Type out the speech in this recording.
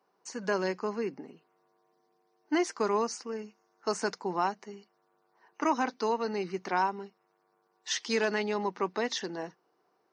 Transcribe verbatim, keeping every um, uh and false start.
далековидний. Низькорослий, осадкуватий, прогартований вітрами, шкіра на ньому пропечена